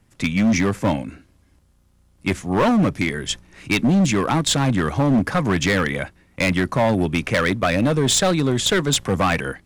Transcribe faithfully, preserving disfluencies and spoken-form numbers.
to use your phone. If roam appears, it means you're outside your home coverage area and your call will be carried by another cellular service provider.